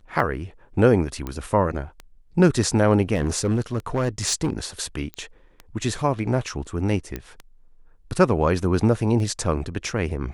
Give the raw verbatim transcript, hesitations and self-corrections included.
Harry, knowing that he was a foreigner, noticed now and again some little acquired distinctness of speech, which is hardly natural to a native, but otherwise there was nothing in his tongue to betray him.